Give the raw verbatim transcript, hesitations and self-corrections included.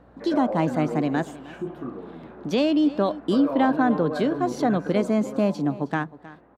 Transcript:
期が開催されます。 J リートインフラファンドじゅうはち社のプレゼンステージのほか、